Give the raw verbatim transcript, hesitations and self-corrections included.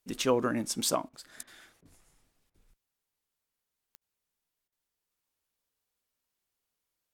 the children in some songs.